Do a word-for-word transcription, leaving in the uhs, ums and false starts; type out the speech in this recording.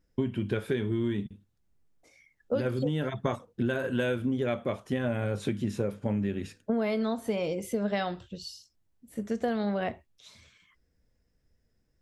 Oui, tout à fait, oui, oui. Ok. L'avenir appart- la- l'avenir appartient à ceux qui savent prendre des risques. Ouais, non, c'est c'est vrai en plus. C'est totalement vrai.